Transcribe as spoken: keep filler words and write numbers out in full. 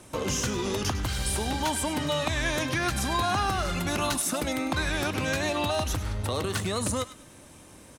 Suldusunda yigitler bir ölsem indirirler tarix yazar.